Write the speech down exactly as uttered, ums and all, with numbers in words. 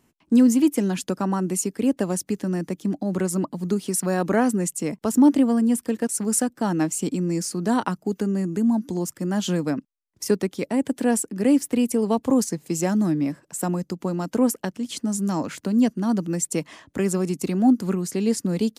Неудивительно, что команда «Секрета», воспитанная таким образом в духе своеобразности, посматривала несколько свысока на все иные суда, окутанные дымом плоской наживы. Все-таки этот раз Грей встретил вопросы в физиономиях. Самый тупой матрос отлично знал, что нет надобности производить ремонт в русле лесной реки.